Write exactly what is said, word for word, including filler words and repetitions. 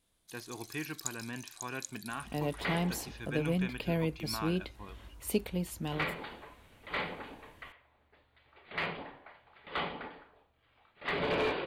Das Europäische Parlament fordert mit Nachdruck, and at times dass die Verwendung the wind carried the sweet, sickly smell of